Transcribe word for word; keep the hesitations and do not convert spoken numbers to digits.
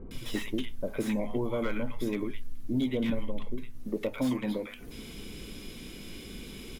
Piété, à segment ovale à lancéolé, inégalement denté, dépassant les ombages.